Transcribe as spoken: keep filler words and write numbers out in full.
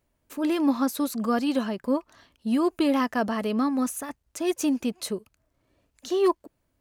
आफूले महसुस गरिरहेको यो पीडाका बारेमा म साँच्चै चिन्तित छु। के यो